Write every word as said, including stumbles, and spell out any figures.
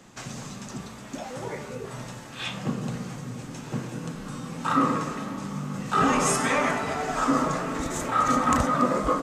Nice spare.